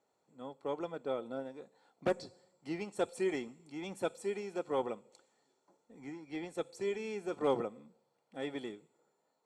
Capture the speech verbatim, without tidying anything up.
No problem at all. No, but giving subsidy, giving subsidy is the problem. Giving subsidy is the problem, I believe.